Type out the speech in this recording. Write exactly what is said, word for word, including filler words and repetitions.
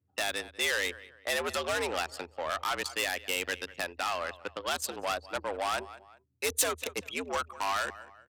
that in theory, and it was a learning lesson for her. Obviously, I gave her the ten dollars, but the lesson was, number one, it's okay if you work hard